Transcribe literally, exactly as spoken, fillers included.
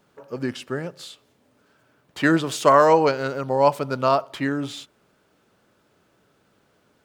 of the experience. Tears of sorrow, and, and more often than not, tears